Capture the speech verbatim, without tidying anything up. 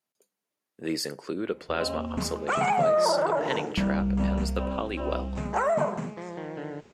These include a plasma oscillating device, a penning trap, and the Polywell.